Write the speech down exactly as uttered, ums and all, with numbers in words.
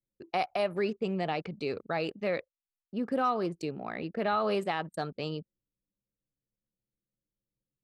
everything that I could do, right? There, you could always do more. You could always add something.